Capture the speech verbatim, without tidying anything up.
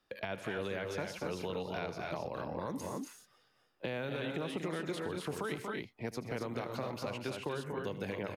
ad-free early access for as little as a dollar a month. And uh, you can also join our Discord for free. handsome phantom dot com slash Discord. We'd love to hang out